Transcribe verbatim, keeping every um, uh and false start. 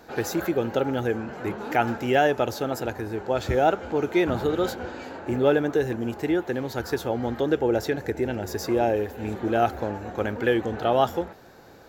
específico en términos de, de cantidad de personas a las que se pueda llegar, porque nosotros, indudablemente desde el Ministerio, tenemos acceso a un montón de poblaciones que tienen necesidades vinculadas con, con empleo y con trabajo.